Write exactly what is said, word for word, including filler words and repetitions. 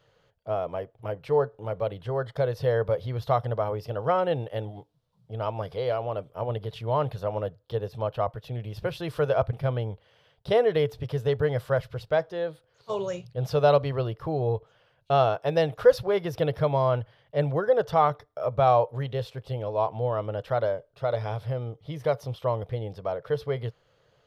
Uh, my my George, my buddy George cut his hair, but he was talking about how he's going to run, and and you know, I'm like, hey, I want to I want to get you on because I want to get as much opportunity, especially for the up and coming candidates, because they bring a fresh perspective. Totally. And so that'll be really cool. Uh, and then Chris Wigg is going to come on, and we're going to talk about redistricting a lot more. I'm going to try to try to have him. He's got some strong opinions about it. Chris Wigg is